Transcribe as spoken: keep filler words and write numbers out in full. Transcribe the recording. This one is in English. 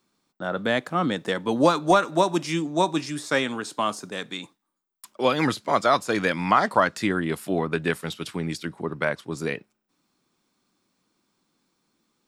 Not a bad comment there. But what what what would you what would you say in response to that, B? Well, in response, I would say that my criteria for the difference between these three quarterbacks was that